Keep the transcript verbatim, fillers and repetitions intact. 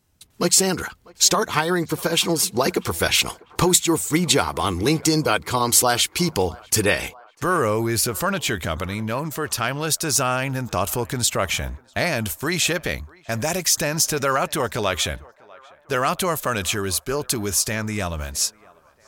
Like Sandra. Start hiring professionals like a professional. Post your free job on linkedin.com slash people today. Burrow is a furniture company known for timeless design and thoughtful construction, and free shipping, and that extends to their outdoor collection. Their outdoor furniture is built to withstand the elements,